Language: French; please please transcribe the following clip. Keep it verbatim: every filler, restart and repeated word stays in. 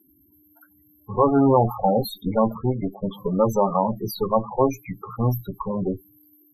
Revenu en France, il intrigue contre Mazarin et se rapproche du prince de Condé.